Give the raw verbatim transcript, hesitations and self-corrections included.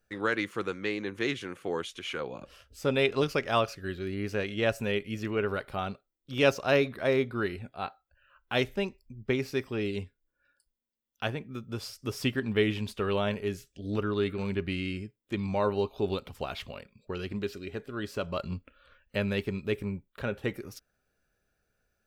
ready for the main invasion force to show up. So Nate, it looks like Alex agrees with you. He's like, yes, Nate, easy way to retcon. Yes, I I agree. Uh, I think basically, I think the, the the Secret Invasion storyline is literally going to be the Marvel equivalent to Flashpoint, where they can basically hit the reset button, and they can they can kind of take